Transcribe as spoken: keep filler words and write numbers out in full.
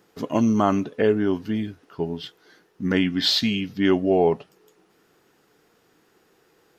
Unmanned aerial vehicles may receive the award.